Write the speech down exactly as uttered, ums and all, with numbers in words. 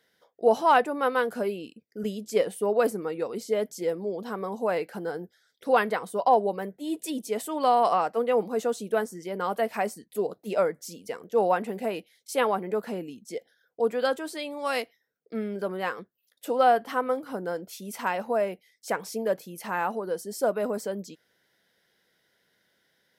我后来就慢慢可以理解说为什么有一些节目他们会可能突然讲说哦我们第一季结束了呃，中间我们会休息一段时间然后再开始做第二季，这样就我完全可以现在完全就可以理解。我觉得就是因为嗯怎么讲，除了他们可能题材会想新的题材啊，或者是设备会升级，